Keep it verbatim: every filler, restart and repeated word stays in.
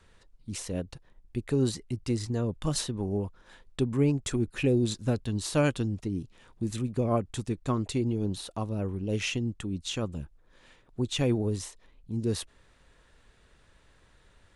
he said, because it is now possible to bring to a close that uncertainty with regard to the continuance of our relation to each other, which I was in the